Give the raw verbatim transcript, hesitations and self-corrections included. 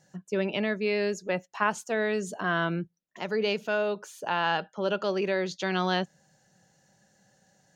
doing interviews with pastors, um, everyday folks, uh, political leaders, journalists.